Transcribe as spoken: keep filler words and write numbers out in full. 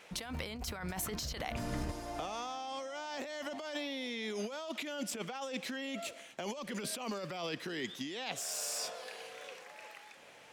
Jump into our message today. All right, hey everybody, welcome to Valley Creek and welcome to summer at Valley Creek. Yes.